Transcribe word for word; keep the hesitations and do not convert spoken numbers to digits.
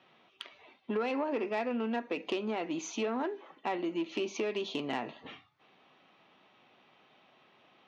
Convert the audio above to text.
Luego agregaron una pequeña adición al edificio original.